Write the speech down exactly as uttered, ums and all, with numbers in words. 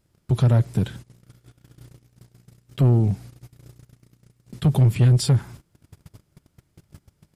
tu carácter, tu, tu confianza,